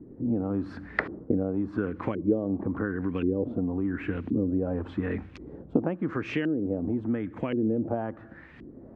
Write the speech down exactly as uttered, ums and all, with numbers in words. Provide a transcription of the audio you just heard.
You know, he's, you know, he's uh, quite young compared to everybody else in the leadership of the I F C A. So thank you for sharing him. He's made quite an impact.